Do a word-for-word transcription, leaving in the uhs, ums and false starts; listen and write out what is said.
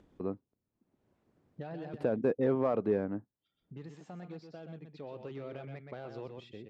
Yani Bir tane de ev vardı yani. birisi sana göstermedikçe o odayı öğrenmek bayağı zor bir şey.